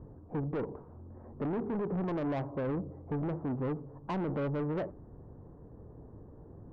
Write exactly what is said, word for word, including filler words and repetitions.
his books, the meeting with him on the last day, his messengers, and the day of resurrection.